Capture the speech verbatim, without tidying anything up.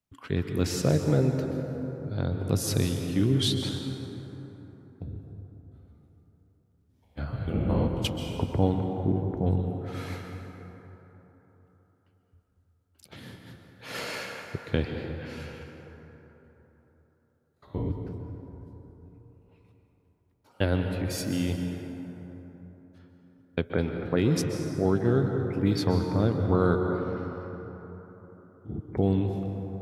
create less segment, and let's say used. Yeah, I don't know, coupon, coupon. Okay. Code. And you see, type in place, order, place or time, where coupon